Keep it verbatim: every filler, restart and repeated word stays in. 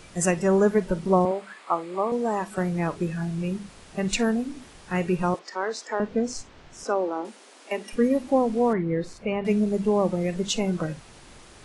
As I delivered the blow, a low laugh rang out behind me, and turning, I beheld Tars-Tarkas, Sola, and three or four warriors standing in the doorway of the chamber.